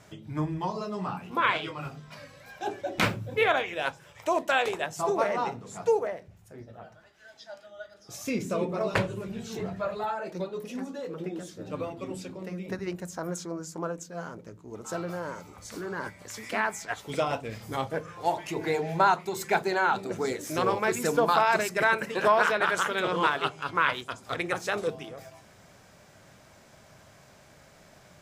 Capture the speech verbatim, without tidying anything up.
Non mollano mai. Mai. Io, ma... Dio la vita. Tutta la vita. Stavo parlando, Stuve. Sì, stavo parlando. Finisce di parlare quando chiude, ma tu c'aveva ancora un secondo lì. Te devi incazzare nel secondo sto malezzante ancora. Si è allenato, si è allenato, si incazza. Scusate. No. Occhio che è un matto scatenato questo. Non ho mai questo visto fare scatenato. grandi cose alle persone normali. Mai. Sto ringraziando Dio.